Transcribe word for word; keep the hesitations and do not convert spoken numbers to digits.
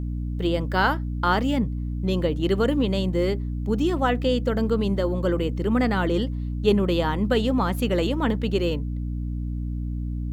பிரியங்கா, ஆர்யன், நீங்கள் இருவரும் இணைந்து புதிய வாழ்க்கையைத் தொடங்கும் இந்த உங்களுடைய திருமண நாளில் என்னுடைய அன்பையும் ஆசிகளையும் அனுப்புகிறேன்.